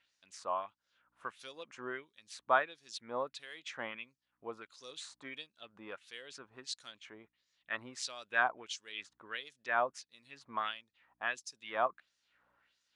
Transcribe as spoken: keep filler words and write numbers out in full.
and saw. For Philip Dru, in spite of his military training, was a close student of the affairs of his country, and he saw that which raised grave doubts in his mind as to the outcome.